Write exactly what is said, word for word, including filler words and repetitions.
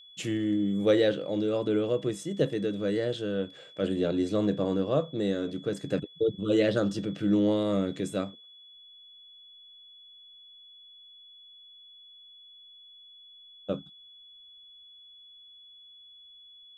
Tu voyages en dehors de l'Europe aussi? Tu as fait d'autres voyages, heu, enfin, je veux dire, l'Islande n'est pas en Europe, mais heu, du coup, est-ce que tu as fait d'autres voyages un petit peu plus loin, heu, que ça? Top.